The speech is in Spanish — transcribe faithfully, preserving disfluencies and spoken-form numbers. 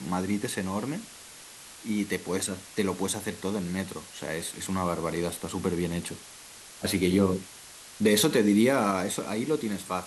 Madrid es enorme y te, puedes, te lo puedes hacer todo en metro. O sea, es, es una barbaridad, está súper bien hecho. Así que yo, de eso te diría, eso, ahí lo tienes fácil.